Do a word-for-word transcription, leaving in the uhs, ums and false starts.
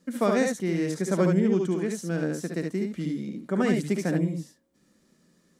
Le forêt, est-ce que, est-ce que ça va nuire au tourisme cet été? Puis comment éviter que ça nuise?